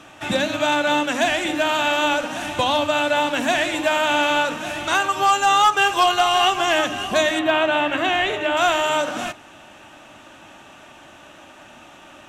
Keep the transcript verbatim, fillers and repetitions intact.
دلبرم حیدر، باورم حیدر، من غلام غلام حیدرم حیدر.